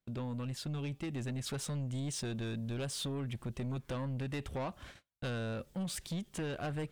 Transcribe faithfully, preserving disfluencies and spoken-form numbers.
dans, dans les sonorités des années soixante-dix, de, de la soul, du côté Motown, de Détroit. Euh, on se quitte avec